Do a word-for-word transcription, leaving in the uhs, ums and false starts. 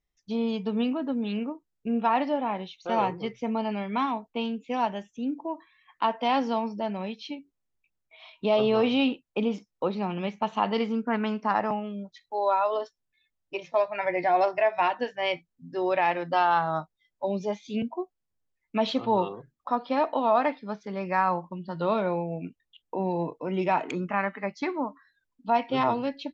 de domingo a domingo, em vários horários. Tipo, sei lá, dia Caramba. de semana normal tem, sei lá, das cinco até as onze da noite. E aí Aham. hoje eles, hoje não, no mês passado eles implementaram, tipo, aulas, eles colocam, na verdade, aulas gravadas, né, do horário da onze às cinco, mas, tipo, Aham. qualquer hora que você ligar o computador ou, ou, ou ligar, entrar no aplicativo, vai ter Aham. aula, tipo,